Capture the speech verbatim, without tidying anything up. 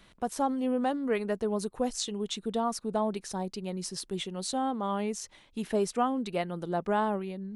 but suddenly remembering that there was a question which he could ask without exciting any suspicion or surmise, he faced round again on the librarian.